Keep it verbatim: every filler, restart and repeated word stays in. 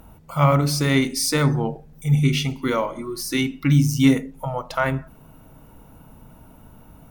How to say servo in Haitian Creole? You will say please yeah one more time.